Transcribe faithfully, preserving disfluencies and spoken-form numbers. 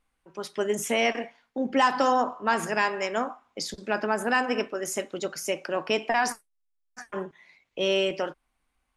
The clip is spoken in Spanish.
pues pueden ser un plato más grande, ¿no? Es un plato más grande que puede ser, pues yo qué sé, croquetas, eh, tortillas